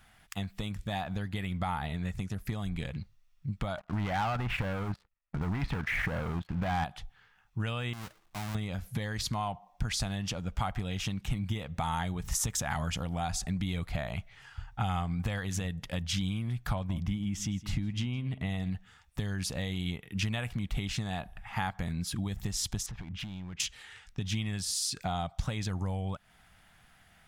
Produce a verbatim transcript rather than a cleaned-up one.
and think that they're getting by and they think they're feeling good. But reality shows, the research shows that really only a very small percentage of the population can get by with six hours or less and be okay. Um, there is a, a gene called the D E C two gene, and there's a genetic mutation that happens with this specific gene, which the gene is uh, plays a role